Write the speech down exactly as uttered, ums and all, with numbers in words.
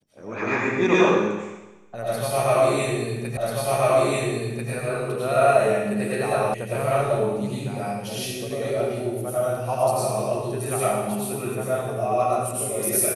والحبيبي. انا بصراحه رايي فكره انا بصراحه رايي فكره اللي انا قلته ده يعني كده كده على، انت فعلا لو تيجي مع- ماشي الطريقه دي وفعلا تحافظ على الارض وتزرع المحصول اللي فعلا هيطلع لك فلوس كويسه.